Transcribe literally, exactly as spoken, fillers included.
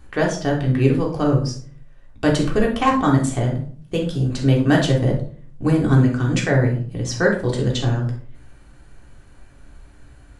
dressed up in beautiful clothes, but to put a cap on its head, thinking to make much of it, when, on the contrary, it is hurtful to the child.